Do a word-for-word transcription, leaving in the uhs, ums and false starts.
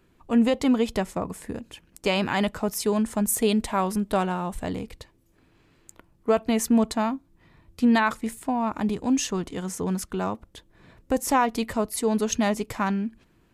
und wird dem Richter vorgeführt, der ihm eine Kaution von zehntausend Dollar auferlegt. Rodneys Mutter, die nach wie vor an die Unschuld ihres Sohnes glaubt, bezahlt die Kaution so schnell sie kann